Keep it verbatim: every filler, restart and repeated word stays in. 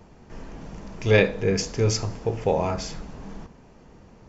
glad there's still some hope for us